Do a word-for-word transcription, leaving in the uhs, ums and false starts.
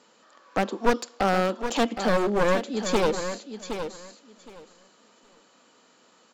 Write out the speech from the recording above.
But what a capital word it is!